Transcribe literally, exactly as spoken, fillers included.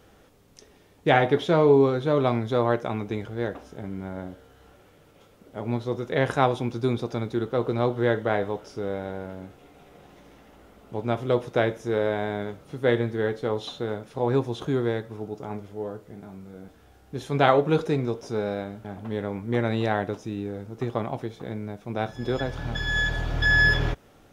Ja, ik heb zo, zo lang zo hard aan dat ding gewerkt. En uh, ondanks dat het erg gaaf was om te doen, zat er natuurlijk ook een hoop werk bij wat, uh, wat na verloop van tijd uh, vervelend werd. Zoals uh, vooral heel veel schuurwerk, bijvoorbeeld aan de vork en aan de... Dus vandaar opluchting dat uh, ja, meer, dan, meer dan een jaar dat hij uh, dat hij gewoon af is en uh, vandaag de deur uitgegaan.